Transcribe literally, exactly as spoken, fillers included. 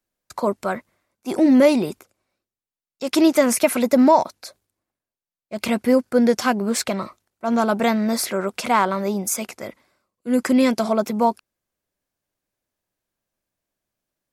korpar. Det är omöjligt. Jag kan inte ens skaffa lite mat. Jag kröp ihop under taggbuskarna, bland alla brännässlor och krälande insekter. Och nu kunde jag inte hålla tillbaka.